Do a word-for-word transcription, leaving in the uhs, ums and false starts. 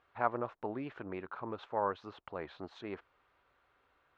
have enough belief in me to come as far as this place and see if